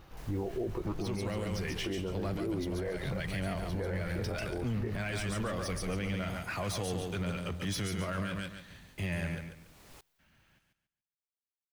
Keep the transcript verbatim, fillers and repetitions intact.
You'll open this was Rowan's age eleven was when that came out, was when I got into that. And I just remember I was like living in a household in an abusive environment, and